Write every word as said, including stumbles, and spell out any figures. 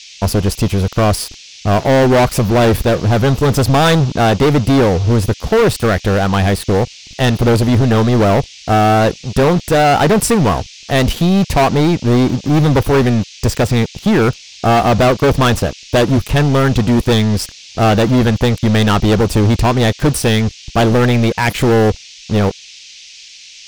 also just teachers across uh, all walks of life that have influenced us. Mine, uh, David Deal, who is the chorus director at my high school. And for those of you who know me well, uh, don't uh, I don't sing well. And he taught me, the, even before even discussing it here, uh, about growth mindset, that you can learn to do things uh, that you even think you may not be able to. He taught me I could sing by learning the actual, you know,